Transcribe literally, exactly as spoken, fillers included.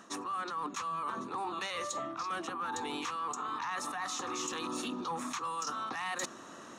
Spawn on Dora, new bitch. I'ma drip out in the Euro. Eyes fast, shorty straight, heat, no Florida. Bad